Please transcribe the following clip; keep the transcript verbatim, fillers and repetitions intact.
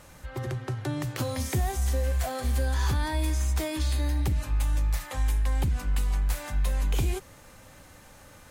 Possessor of the highest station.